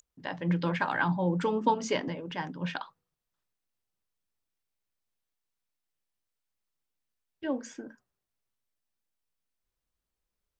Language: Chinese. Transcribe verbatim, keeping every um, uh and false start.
百分之多少，然后中风险的又占多少？六四。